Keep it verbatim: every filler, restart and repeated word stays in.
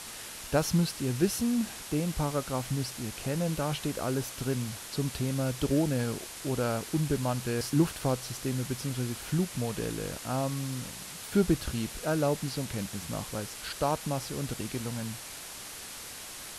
Das müsst ihr wissen, den Paragraph müsst ihr kennen, da steht alles drin zum Thema Drohne oder unbemannte Luftfahrtsysteme bzw. Flugmodelle, ähm, für Betrieb, Erlaubnis und Kenntnisnachweis, Startmasse und Regelungen.